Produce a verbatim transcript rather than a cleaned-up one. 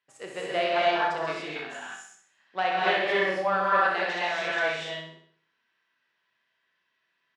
is that they have more to do than us. Like, there's more for the next generation